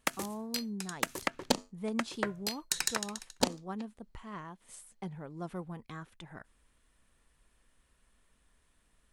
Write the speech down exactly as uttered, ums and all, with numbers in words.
all night. Then she walked off by one of the paths, and her lover went after her.